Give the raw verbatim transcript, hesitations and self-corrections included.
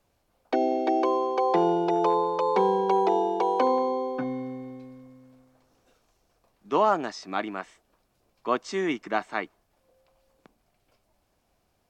ドアが閉まります。ご注意ください。